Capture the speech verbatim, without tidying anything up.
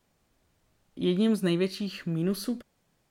Jedním z největších minusů